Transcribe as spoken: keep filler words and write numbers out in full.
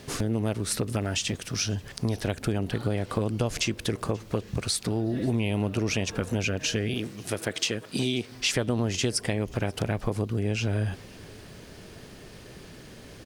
numeru sto dwanaście, którzy nie traktują tego jako dowcip, tylko po prostu umieją odróżniać pewne rzeczy i w efekcie i świadomość dziecka i operatora powoduje, że